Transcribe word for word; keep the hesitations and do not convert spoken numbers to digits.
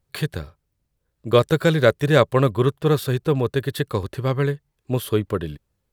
ଦୁଃଖିତ, ଗତକାଲି ରାତିରେ ଆପଣ ଗୁରୁତ୍ୱର ସହିତ ମୋତେ କିଛି କହୁଥିବାବେଳେ ମୁଁ ଶୋଇପଡ଼ିଲି।